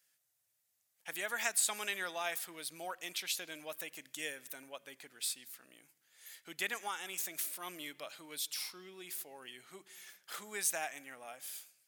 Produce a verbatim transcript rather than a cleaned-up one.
Have you ever had someone in your life who was more interested in what they could give than what they could receive from you? Who didn't want anything from you, but who was truly for you? Who, who is that in your life?